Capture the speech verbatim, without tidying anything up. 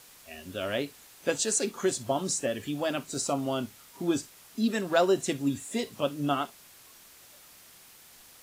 And, all right, that's just like Chris Bumstead if he went up to someone who was even relatively fit but not